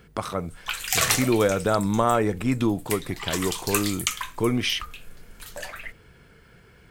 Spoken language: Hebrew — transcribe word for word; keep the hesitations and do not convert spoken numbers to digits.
פחד, הכילו האדם, מה יגידו כל, כל, כל, כל מש...